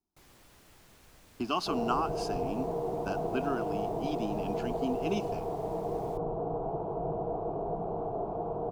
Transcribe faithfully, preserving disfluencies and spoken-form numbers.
He's also not saying that literally eating and drinking anything.